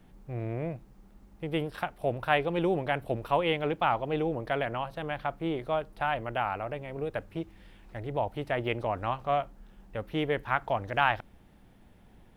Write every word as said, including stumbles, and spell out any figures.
อืมจริงๆผมใครก็ไม่รู้เหมือนกันผมเขาเองกันหรือเปล่าก็ไม่รู้เหมือนกันแหละเนาะใช่ไหมครับพี่ก็ใช่มาด่าเราได้ไงไม่รู้แต่พี่อย่างที่บอกพี่ใจเย็นก่อนเนาะก็เดี๋ยวพี่ไปพักก่อนก็ได้ครับ